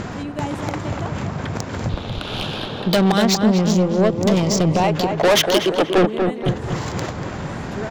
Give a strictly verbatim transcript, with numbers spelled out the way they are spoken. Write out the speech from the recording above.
You guys have picked up? Домашние животные, собаки, кошки и попугаи.